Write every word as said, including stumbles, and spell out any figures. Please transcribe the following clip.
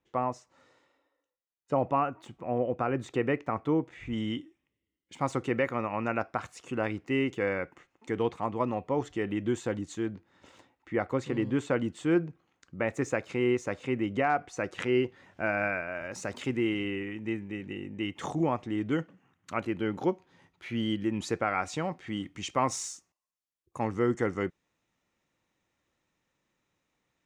Je pense, on, parle, on, on parlait du Québec tantôt, puis je pense au Québec, on, on a la particularité que, que d'autres endroits n'ont pas, où il y a les deux solitudes. Puis à cause qu'il y a mmh. les deux solitudes, ben, tu sais, ça crée, ça crée des gaps, ça crée, euh, ça crée des, des, des, des, des trous entre les deux, entre les deux groupes, puis une séparation. Puis, puis je pense qu'on le veut ou qu'on le veut